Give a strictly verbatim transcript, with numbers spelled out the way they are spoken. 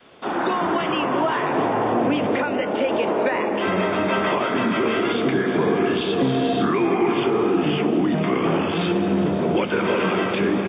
So when he laughs, we've come to take it back. Underskippers, losers, weepers, whatever it takes.